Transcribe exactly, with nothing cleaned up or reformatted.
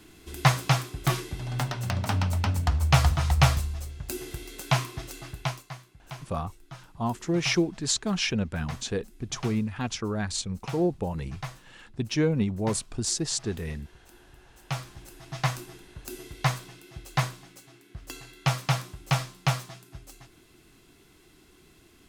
After a short discussion about it between Hatteras and Clawbonny, the journey was persisted in.